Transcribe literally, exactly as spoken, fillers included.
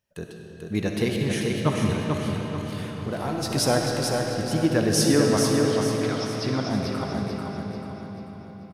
Weder technisch noch hier, noch hier. Oder alles gesagt, gesagt, die Digitalisierung macht hier, was die Themen angekommen.